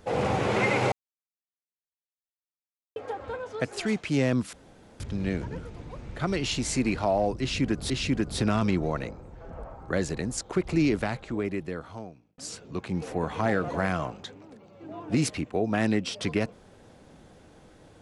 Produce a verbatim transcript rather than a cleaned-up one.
At three p m afternoon, Kamaishi City Hall issued a, issued a tsunami warning. Residents quickly evacuated their homes, looking for higher ground. These people managed to get